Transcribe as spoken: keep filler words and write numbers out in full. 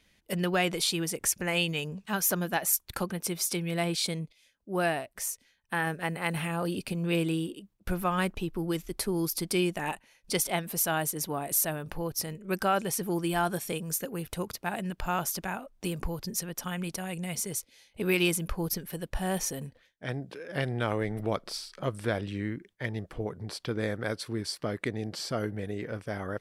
and the way that she was explaining how some of that cognitive stimulation works, um, and, and how you can really provide people with the tools to do that, just emphasises why it's so important, regardless of all the other things that we've talked about in the past about the importance of a timely diagnosis. It really is important for the person. And and knowing what's of value and importance to them, as we've spoken in so many of our